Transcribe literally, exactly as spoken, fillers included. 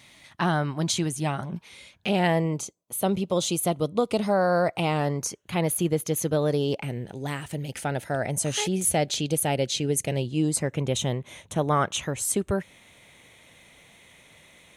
um, when she was young. And some people, she said, would look at her and kind of see this disability and laugh and make fun of her. And so she said she decided she was going to use her condition to launch her super